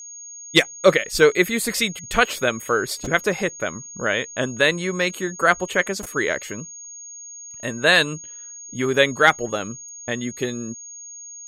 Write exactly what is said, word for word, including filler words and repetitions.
Yeah, okay, so if you succeed to touch them first, you have to hit them, right? And then you make your grapple check as a free action. And then you then grapple them, and you can